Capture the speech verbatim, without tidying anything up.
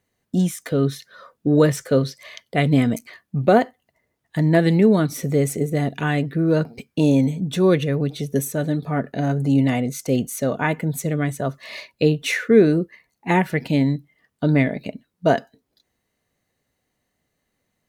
East Coast, West Coast dynamic. But another nuance to this is that I grew up in Georgia, which is the southern part of the United States. So I consider myself a true African American. But